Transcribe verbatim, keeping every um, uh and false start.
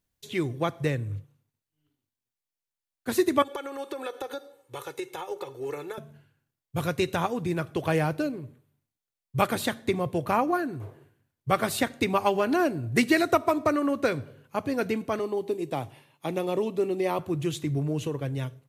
you, what then? Kasi di ba panunutom lang tagat? Baka ti tao kaguran na. Baka ti tao di nagtukayatan. Baka siyak ti mapukawan. Baka siyak ti maawanan. Di dyan natapang panunutom. Api nga din panunutom ita. Ang nangarudo no ni Apo Diyos ti bumusor kanyak.